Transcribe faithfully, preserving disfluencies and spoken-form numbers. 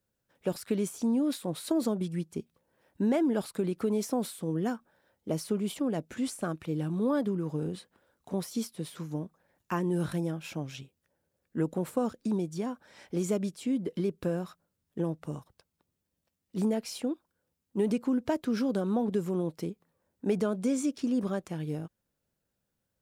Lorsque les signaux sont sans ambiguïté, même lorsque les connaissances sont là, la solution la plus simple et la moins douloureuse consiste souvent à ne rien changer. Le confort immédiat, les habitudes, les peurs l'emportent. L'inaction ne découle pas toujours d'un manque de volonté, mais d'un déséquilibre intérieur.